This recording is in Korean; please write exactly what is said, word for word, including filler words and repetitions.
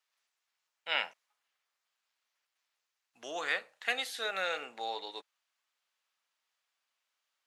응. 뭐 해? 테니스는 뭐 너도